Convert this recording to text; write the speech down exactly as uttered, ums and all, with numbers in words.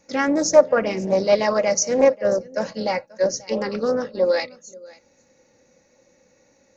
Mostrándose por ende la elaboración de productos lácteos en algunos lugares.